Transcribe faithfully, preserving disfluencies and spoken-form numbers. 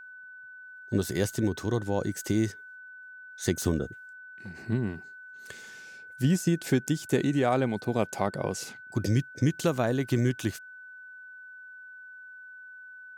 Und das erste Motorrad war X T sechshundert. Mhm. Wie sieht für dich der ideale Motorradtag aus? Gut, mit, mittlerweile gemütlich.